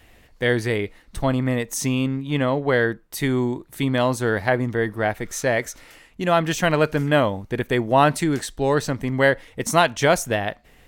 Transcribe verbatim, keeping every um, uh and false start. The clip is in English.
There's a twenty minute scene, you know, where two females are having very graphic sex. You know, I'm just trying to let them know that if they want to explore something where it's not just that,